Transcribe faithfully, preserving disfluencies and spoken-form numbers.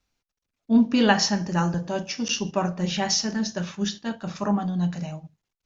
Un pilar central de totxo suporta jàsseres de fusta que formen una creu.